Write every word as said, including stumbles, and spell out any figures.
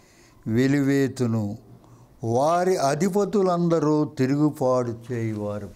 వెలివేతును. వారి అధిపతులందరూ తిరుగుబాటు చేయువారు.